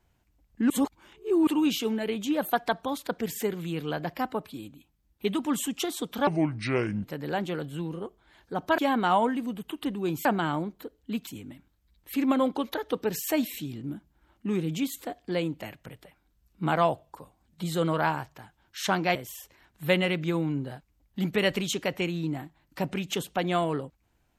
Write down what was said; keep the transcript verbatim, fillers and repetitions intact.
L'uso istruisce una regia fatta apposta per servirla da capo a piedi. E dopo il successo travolgente dell'Angelo Azzurro, la parte chiama a Hollywood tutte e due in Paramount l'insieme. Firmano un contratto per sei film. Lui regista, lei interprete. Marocco, Disonorata, Shanghai, Venere bionda, L'imperatrice Caterina, Capriccio spagnolo,